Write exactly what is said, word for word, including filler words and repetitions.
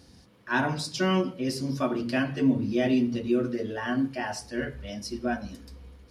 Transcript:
Armstrong es un fabricante mobiliario interior de Lancaster, Pensilvania.